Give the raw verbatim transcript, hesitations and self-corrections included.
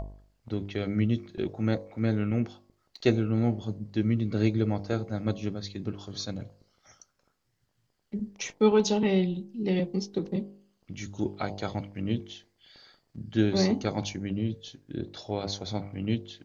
Donc euh, minutes, euh, combien, combien le nombre, quel est le nombre de minutes réglementaires d'un match de basketball professionnel? Tu peux redire les, les réponses, s'il te plaît? Du coup, A quarante minutes, deux c'est Ouais. quarante-huit minutes, euh, trois soixante minutes,